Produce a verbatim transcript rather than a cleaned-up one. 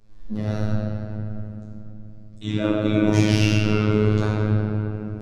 Nie. Ile, ile musisz...